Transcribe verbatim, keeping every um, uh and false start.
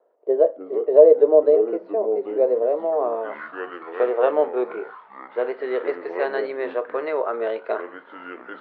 J'allais demander une question et tu allais vraiment, euh, tu allais vraiment bugger. J'allais te dire, est-ce que c'est un animé japonais ou américain?